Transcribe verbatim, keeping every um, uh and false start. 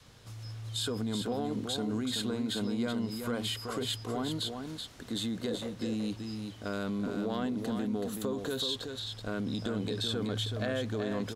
Sauvignon Blancs and Rieslings and the young, fresh, crisp wines, because you get the um, wine can be more focused, um, you don't get so much air going on